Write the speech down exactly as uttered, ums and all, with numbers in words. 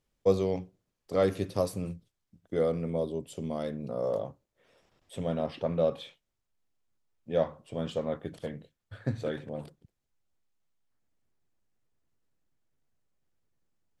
Aber so drei, vier Tassen gehören immer so zu meinen, äh, zu meiner Standard, ja, zu meinem Standardgetränk, sage ich mal.